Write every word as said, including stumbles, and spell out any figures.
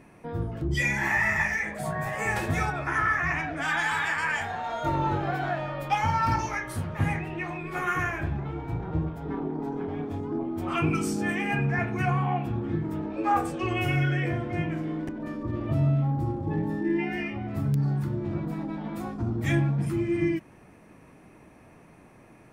Yes! In your mind! Oh, expand your mind. Understand that we all must live in